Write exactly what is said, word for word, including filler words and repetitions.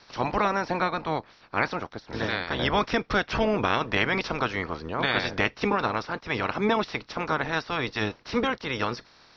전부라는 생각은 또 안 했으면 좋겠습니다. 네. 그러니까 네. 이번 캠프에 총 사십사 명이 참가 중이거든요. 네. 그래서 네 팀으로 나눠서 한 팀에 열한 명씩 참가를 해서 이제 팀별끼리 연습